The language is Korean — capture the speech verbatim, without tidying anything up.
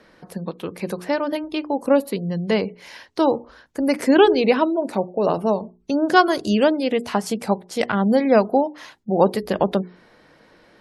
같은 것도 계속 새로 생기고 그럴 수 있는데 또 근데 그런 일이 한번 겪고 나서 인간은 이런 일을 다시 겪지 않으려고 뭐 어쨌든 어떤